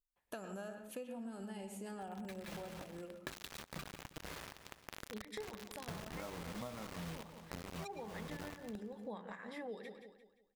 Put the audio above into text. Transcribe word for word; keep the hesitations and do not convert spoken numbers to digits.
等的非常没有耐心了，然后那个锅才热。你是这种造的？我明白了。因为我们这个是明火嘛，就是我这